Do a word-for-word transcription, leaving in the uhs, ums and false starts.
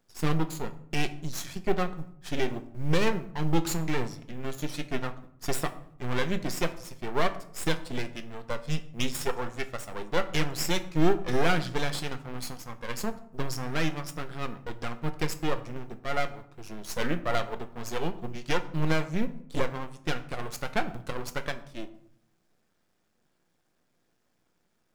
c'est en boxe. Et il suffit que d'un coup, chez les lots. Même en boxe anglaise, il ne suffit que d'un coup. C'est ça. Et on l'a vu que certes, il s'est fait wrapped, certes, il a été mis au tapis, mais il s'est relevé face à Wilder. Et on sait que, là, je vais lâcher une information assez intéressante. Dans un live Instagram d'un podcasteur du nom de Palabre, que je salue, Palabre deux point zéro, au Big Up, on a vu qu'il avait invité un Carlos Takam. Donc Carlos Takam qui est